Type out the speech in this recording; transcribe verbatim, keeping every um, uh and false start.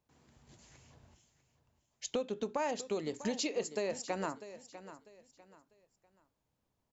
что ты тупая что ли включи стс канал